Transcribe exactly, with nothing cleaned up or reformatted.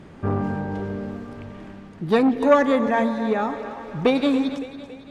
Jengkore Nahia, Berehit